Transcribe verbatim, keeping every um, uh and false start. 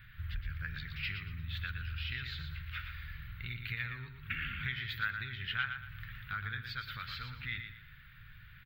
secretário executivo do Ministério da Justiça, e quero registrar desde já a grande satisfação que